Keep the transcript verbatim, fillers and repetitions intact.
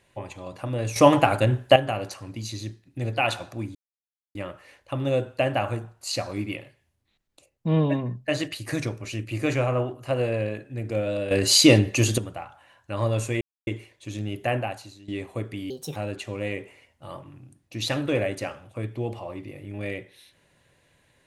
网球，他们双打跟单打的场地其实那个大小不一样，他们那个单打会小一点，嗯，但是匹克球不是，匹克球它的它的那个线就是这么大，然后呢，所以就是你单打其实也会比其他的球类，嗯，就相对来讲会多跑一点，因为